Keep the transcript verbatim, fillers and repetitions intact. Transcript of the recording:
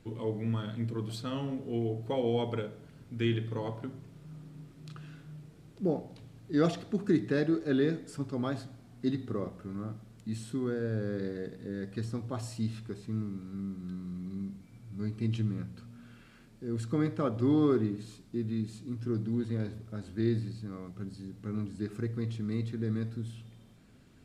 alguma introdução ou qual obra dele próprio? Bom, eu acho que por critério é ler São Tomás ele próprio, né? Isso é, é questão pacífica, assim, no, no entendimento. Os comentadores, eles introduzem, às, às vezes, para não dizer frequentemente, elementos